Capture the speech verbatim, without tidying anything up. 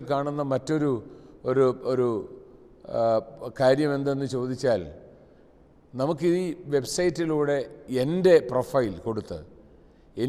കാണുന്ന മറ്റൊരു ഒരു ഒരു കാര്യം എന്തെന്ന് ചോദിച്ചാൽ നമുക്ക് ഈ വെബ്സൈറ്റിലൂടെ എൻ്റെ പ്രൊഫൈൽ കൊടുത്ത്